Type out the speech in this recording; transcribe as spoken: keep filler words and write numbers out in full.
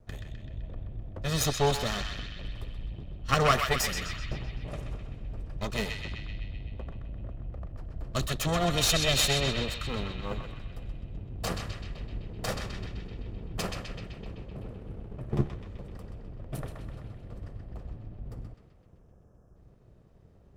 This is supposed to happen. How do I fix it? Okay. A tutorial that somebody said was cool, bro.